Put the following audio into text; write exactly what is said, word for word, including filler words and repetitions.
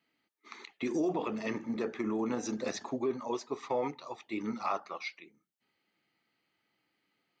Die oberen Enden der Pylone sind als Kugeln ausgeformt, auf denen Adler stehen.